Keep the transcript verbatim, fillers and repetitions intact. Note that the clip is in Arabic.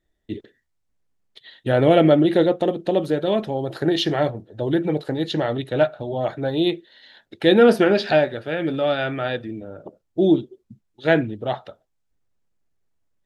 يعني هو لما امريكا جت طلبت طلب زي دوت، هو ما اتخانقش معاهم، دولتنا ما اتخانقتش مع امريكا، لا هو احنا ايه، كأننا ما سمعناش حاجه، فاهم اللي هو يا عم عادي، إن- قول، غني براحتك.